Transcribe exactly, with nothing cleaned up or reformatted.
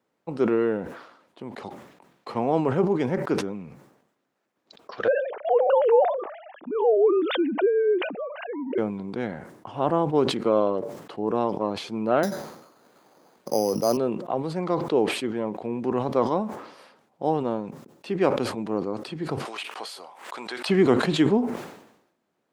들을 좀 격, 경험을 해보긴 했거든. 그래? 였는데 할아버지가 돌아가신 날 어, 나는 아무 생각도 없이 그냥 공부를 하다가 어, 난 티비 앞에서 공부를 하다가 티비가 보고 싶었어. 근데 티비가 켜지고